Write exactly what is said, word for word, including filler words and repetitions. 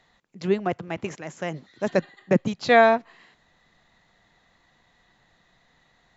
during mathematics lesson because the the teacher